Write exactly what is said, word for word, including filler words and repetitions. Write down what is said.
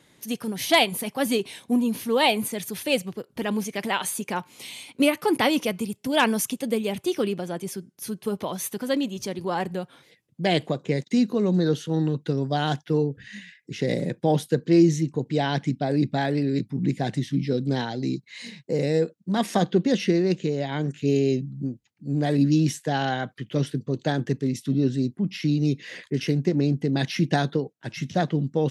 di conoscenza, è quasi un influencer su Facebook per la musica classica. Mi raccontavi che addirittura hanno scritto degli articoli basati su, sul tuo post. Cosa mi dici a riguardo? Beh, qualche articolo me lo sono trovato, cioè post presi, copiati, pari pari, ripubblicati sui giornali. Eh, mi ha fatto piacere che anche una rivista piuttosto importante per gli studiosi di Puccini recentemente mi ha citato, ha citato un post